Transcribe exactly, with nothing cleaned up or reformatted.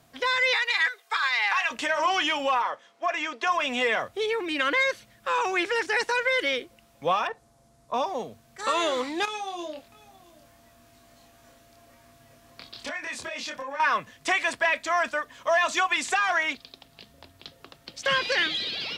Darien Empire! I don't care who you are! What are you doing here? You mean on Earth? Oh, we've left Earth already. What? Oh. Oh, no! Turn this spaceship around. Take us back to Earth, or, or else you'll be sorry! Stop them!